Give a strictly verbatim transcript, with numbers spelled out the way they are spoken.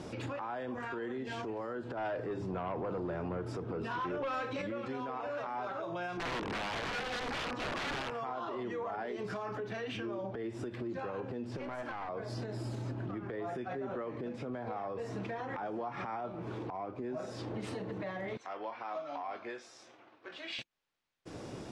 I am pretty sure that is not what a landlord's supposed to do. You do not have a landlord. You are being confrontational. You basically broke into my house. You basically broke into my house. I will have August. You said the battery. I will have August. But you